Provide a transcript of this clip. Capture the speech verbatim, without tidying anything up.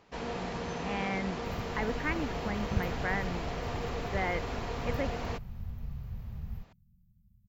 And I was trying to explain to my friends that it's like